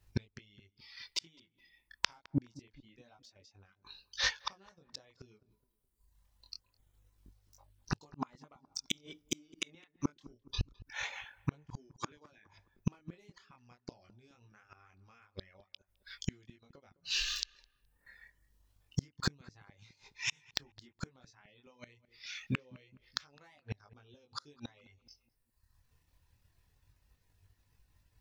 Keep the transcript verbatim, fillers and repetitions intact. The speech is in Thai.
ในปีที่พรรค บี เจ พี ได้รับชัยชนะความน่าสนใจคือกฎหมายฉบับอีอีเนี่ยมันถูกมันถูกเขาเรียกว่าอะไรมันไม่ได้ทำมาต่อเนื่องนานมากแล้วอ่ะอยู่ดีมันก็แบบหยิบขึ้นมาใช้ถูกหยิบขึ้นมาใช้โดยโดยครั้งแรกเนี่ยครับมันเริ่มขึ้นใน